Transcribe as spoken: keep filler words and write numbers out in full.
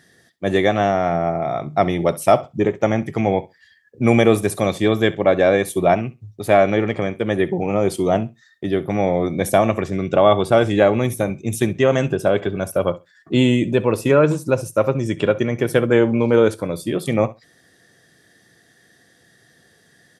Me llegan a, a mi WhatsApp directamente como números desconocidos de por allá de Sudán. O sea, no irónicamente me llegó uno de Sudán y yo como me estaban ofreciendo un trabajo, ¿sabes? Y ya uno instant, instintivamente sabe que es una estafa. Y de por sí a veces las estafas ni siquiera tienen que ser de un número desconocido, sino